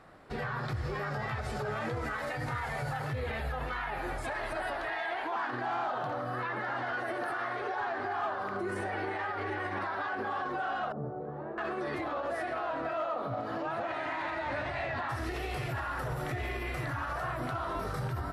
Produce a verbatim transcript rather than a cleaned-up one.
Innamorarsi con la luna del mare, partire e tornare senza sapere quando. Andare senza ritorno, ti senti abbinato al mondo. All'ultimo secondo, vorrei vedere bambina, bambina, no.